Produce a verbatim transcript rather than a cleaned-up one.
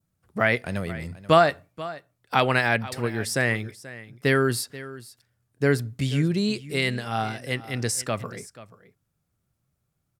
right? I know what you mean. But but I want to add to what you're saying. What you're saying. There's there's there's beauty, there's beauty in uh in, in, in discovery. In, in discovery.